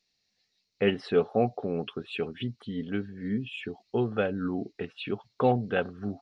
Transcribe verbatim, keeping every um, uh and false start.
Elle se rencontre sur Viti Levu, sur Ovalo et sur Kandavou.